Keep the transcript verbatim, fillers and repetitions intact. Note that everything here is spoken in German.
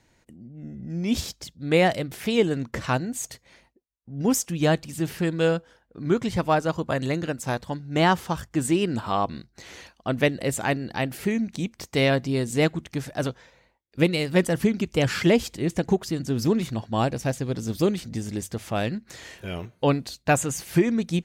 nicht mehr empfehlen kannst, musst du ja diese Filme möglicherweise auch über einen längeren Zeitraum mehrfach gesehen haben. Und wenn es einen, einen Film gibt, der dir sehr gut gefällt, also wenn, wenn es einen Film gibt, der schlecht ist, dann guckst du ihn sowieso nicht nochmal, das heißt, er würde sowieso nicht in diese Liste fallen. Ja. Und dass es Filme gibt,